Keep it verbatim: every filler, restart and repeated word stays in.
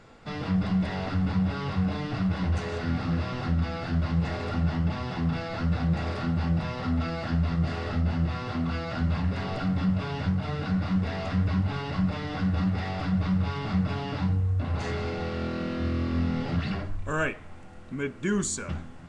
Alright, Medusa.